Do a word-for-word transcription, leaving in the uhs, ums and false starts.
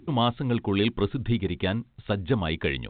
മാസങ്ങൾക്കുള്ളിൽ പ്രസിദ്ധീകരിക്കാൻ സജ്ജമായി കഴിഞ്ഞു.